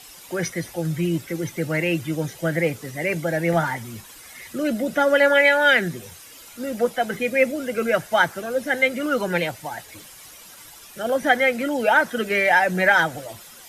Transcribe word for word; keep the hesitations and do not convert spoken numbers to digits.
queste sconfitte, questi pareggi con squadrette sarebbero arrivati, lui buttava le mani avanti, lui buttava, perché quei punti che lui ha fatto non lo sa neanche lui come li ha fatti, non lo sa neanche lui, altro che è miracolo.